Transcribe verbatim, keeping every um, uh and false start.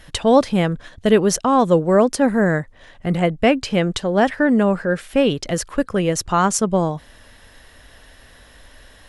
told him that it was all the world to her, and had begged him to let her know her fate as quickly as possible.